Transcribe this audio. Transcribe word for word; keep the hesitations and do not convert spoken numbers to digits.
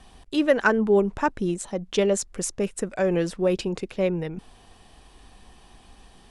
Even unborn puppies had jealous prospective owners waiting to claim them.